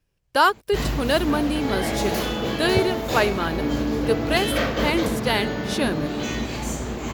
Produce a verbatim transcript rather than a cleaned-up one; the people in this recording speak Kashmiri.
طاقتٕچ ہُنَر مٔنٛدی منٛز چھِ دٲیرہ پیمانہٕ تہٕ پریس ہینڈ سٹینڈ شٲمِل۔